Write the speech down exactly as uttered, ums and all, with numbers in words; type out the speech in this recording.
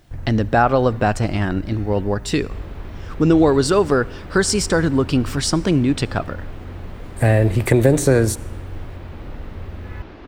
and the Battle of Bataan in World War Two. When the war was over, Hersey started looking for something new to cover. And he convinces